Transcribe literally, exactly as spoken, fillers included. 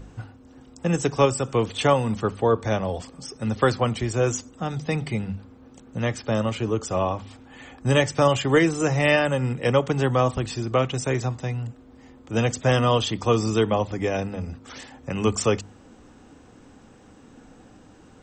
Then it's a close-up of Choan for four panels. In the first one she says, I'm thinking. The next panel she looks off. In the next panel she raises a hand and, and opens her mouth like she's about to say something. But the next panel she closes her mouth again and, and looks like